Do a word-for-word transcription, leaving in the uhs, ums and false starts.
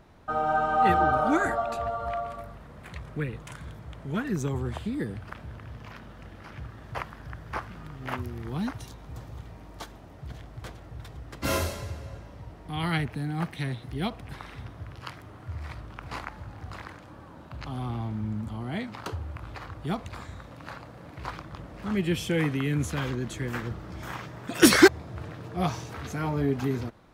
It worked! Wait, what is over here? What? Alright then, okay, yep. Um, alright. Yep. Let me just show you the inside of the trailer. Oh, it's allergies.